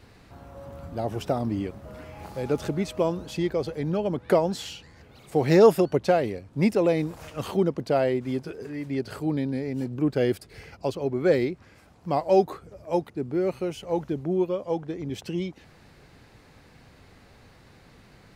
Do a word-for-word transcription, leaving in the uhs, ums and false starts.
Daarvoor staan we hier. Dat gebiedsplan zie ik als een enorme kans voor heel veel partijen. Niet alleen een groene partij die het, die het groen in, in het bloed heeft als O B W, maar ook, ook de burgers, ook de boeren, ook de industrie.